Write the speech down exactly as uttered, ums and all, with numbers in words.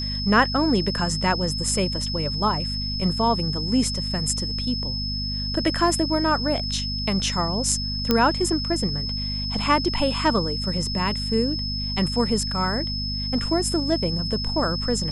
not only because that was the safest way of life, involving the least offense to the people, but because they were not rich, and Charles, throughout his imprisonment, had had to pay heavily for his bad food and for his guard and towards the living of the poorer prisoners.